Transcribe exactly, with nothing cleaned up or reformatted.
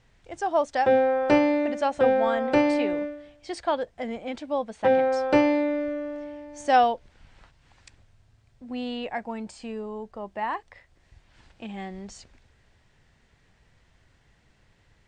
It's a whole step, but it's also one, two. It's just called an interval of a second. So we are going to go back and